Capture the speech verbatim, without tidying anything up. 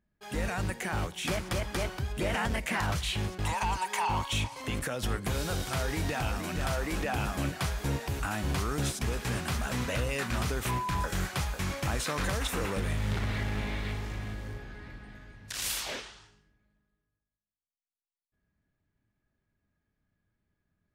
Get on the couch. Get, get, get, get on the couch. Get on the couch. Because we're gonna party down, party down. I'm Bruce Lipton. I'm a bad motherfucker. I sell cars for a living.